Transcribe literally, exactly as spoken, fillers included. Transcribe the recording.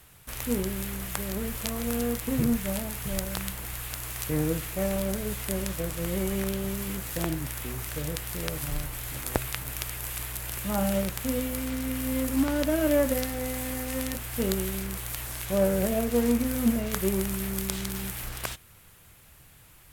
Life is my daughter Betsy, wherever you may be.